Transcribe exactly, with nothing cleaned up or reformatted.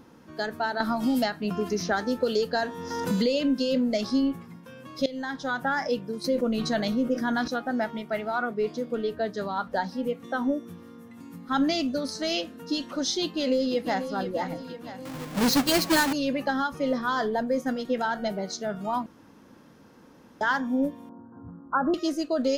कर पा रहा हूँ। मैं अपनी दूसरी शादी को लेकर ब्लेम गेम नहीं खेलना चाहता, एक दूसरे को नीचा नहीं दिखाना चाहता। मैं अपने परिवार और बेटे को लेकर जवाबदेही रखता हूँ। हमने एक दूसरे की खुशी के लिए ये फैसला लिया है। ऋषिकेश ने आगे ये भी कहा, फिलहाल लंबे समय के बाद मैं बैचलर हुआ हूँ, तैयार हूँ, अभी किसी को